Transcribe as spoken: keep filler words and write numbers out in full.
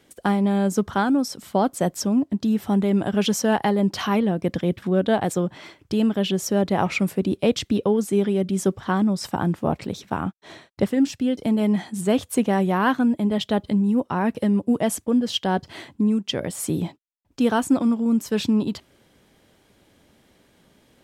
Eine Sopranos-Fortsetzung, die von dem Regisseur Alan Tyler gedreht wurde, also dem Regisseur, der auch schon für die H B O-Serie Die Sopranos verantwortlich war. Der Film spielt in den sechziger Jahren in der Stadt Newark im U S-Bundesstaat New Jersey. Die Rassenunruhen zwischen Italien